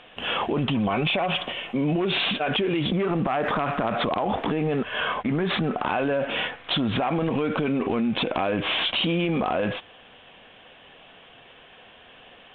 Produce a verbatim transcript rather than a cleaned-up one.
Und die Mannschaft muss natürlich ihren Beitrag dazu auch bringen. Die müssen alle zusammenrücken und als Team, als